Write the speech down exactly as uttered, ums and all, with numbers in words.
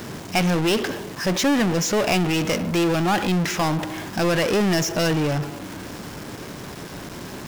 At her wake, her children were so angry that they were not informed about her illness earlier.